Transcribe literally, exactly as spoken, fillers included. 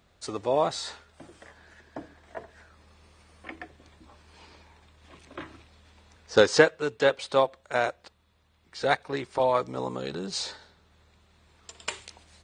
to the vise. So set the depth stop at exactly five millimeters.